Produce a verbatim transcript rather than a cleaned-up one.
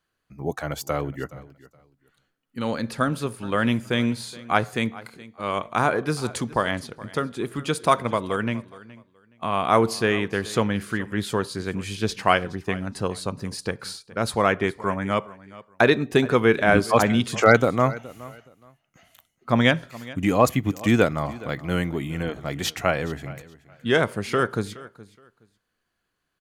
What kind of style would you recommend? You know, in terms of learning things, I think uh, I, this is a two-part answer. In terms, if we're just talking about learning, uh, I would say there's so many free resources, and you should just try everything until something sticks. That's what I did growing up. I didn't think of it as I need to try that now. Come again? Would you ask people to do that now, like knowing what you know, like just try everything? Yeah, for sure, because